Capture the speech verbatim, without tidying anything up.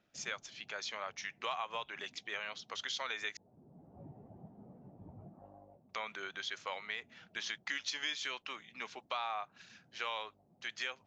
certifications-là, tu dois avoir de l'expérience parce que ce sont les experts de, de se former, de se cultiver surtout. Il ne faut pas genre te dire